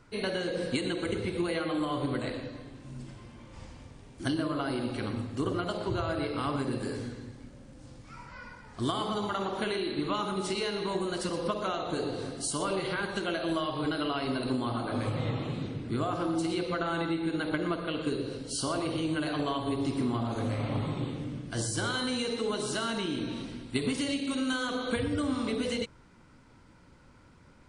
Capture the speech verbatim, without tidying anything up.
എന്ന് പഠിപ്പിക്കുകയാണ് അല്ലാഹു ഇവിടെ. നല്ലവളായിരിക്കണം, ദുർനടപ്പുകാരി ആവരുത്. അല്ലാഹു നമ്മുടെ മക്കളിൽ വിവാഹം ചെയ്യാൻ പോകുന്ന ചെറുപ്പക്കാർക്ക് സ്വാലിഹാത്തുകളെ അല്ലാഹു ഇണകളായി നൽകുമാറാകട്ടെ. വിവാഹം ചെയ്യപ്പെടാനിരിക്കുന്ന പെൺമക്കൾക്ക് സ്വാലിഹീങ്ങളെ അല്ലാഹു എത്തിക്കുമാറാകട്ടെ. അസ്സാനിയത്തു വസ്സാനി, വ്യഭിചരിക്കുന്ന പെണ്ണും വ്യഭിചരി